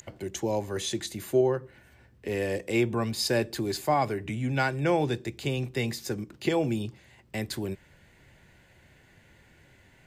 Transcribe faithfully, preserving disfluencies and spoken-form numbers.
Chapter twelve, verse sixty-four. Uh, Abram said to his father, "Do you not know that the king thinks to kill me and to..."